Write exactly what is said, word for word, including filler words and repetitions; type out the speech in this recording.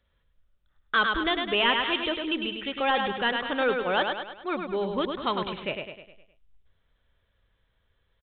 আপোনাক বেয়া খাদ্যখিনি বিক্ৰী কৰা দোকানখনৰ ওপৰত মোৰ বহুত খং উঠিছে।